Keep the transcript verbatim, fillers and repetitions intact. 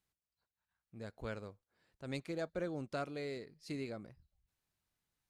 De acuerdo. También quería preguntarle, sí, dígame.